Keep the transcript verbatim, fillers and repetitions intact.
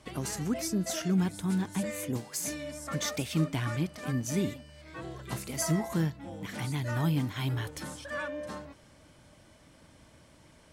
aus Woodsons Schlummertonne ein Floß und stechen damit in See, auf der Suche nach einer neuen Heimat.